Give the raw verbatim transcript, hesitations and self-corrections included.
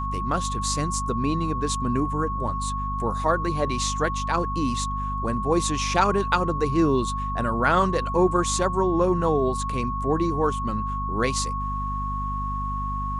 They must have sensed the meaning of this maneuver at once, for hardly had he stretched out east when voices shouted out of the hills, and around and over several low knolls came forty horsemen racing.